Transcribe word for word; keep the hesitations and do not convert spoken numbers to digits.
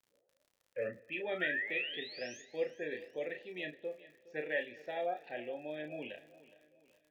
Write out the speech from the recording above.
Antiguamente, el transporte del corregimiento se realizaba a lomo de mula.